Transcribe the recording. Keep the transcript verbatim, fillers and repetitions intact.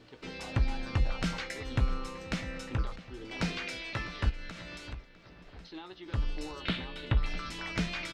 Typical iron that will conduct through the metal. So now that you've got the four mounting